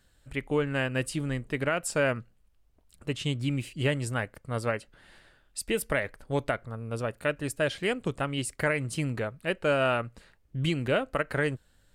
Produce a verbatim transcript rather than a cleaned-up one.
прикольная нативная интеграция, точнее, демиф... я не знаю, как это назвать. Спецпроект, вот так надо назвать. Когда ты листаешь ленту, там есть карантинга. Это бинго про карантин.